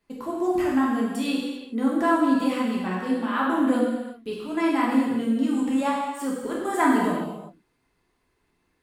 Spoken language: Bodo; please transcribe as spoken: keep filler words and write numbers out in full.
बेखौ बुंथारनांगोन दि नों गावनि देहानि बागै मा बुंदों बेखौ नायनानै नोंनि उदैया जोबोद मोजाङै दं।